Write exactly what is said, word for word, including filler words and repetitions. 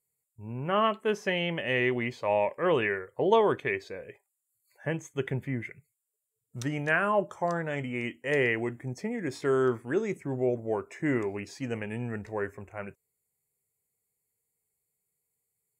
Not the same A we saw earlier, a lowercase a, hence the confusion. The now Kar ninety-eight A would continue to serve really through World War Two. We see them in inventory from time to time.